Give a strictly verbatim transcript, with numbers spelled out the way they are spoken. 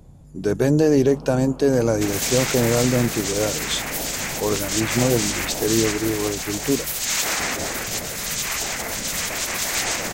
Depende directamente de la Dirección General de Antigüedades, organismo del Ministerio Griego de Cultura.